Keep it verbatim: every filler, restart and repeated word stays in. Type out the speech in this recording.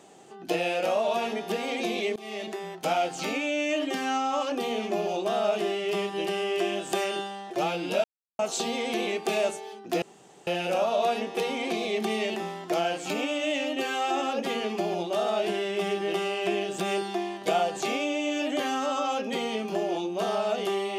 درای می‌دیم بچیانی مولای زل کلاشی پس درای می‌دیم بچیانی مولای زل بچیانی مولای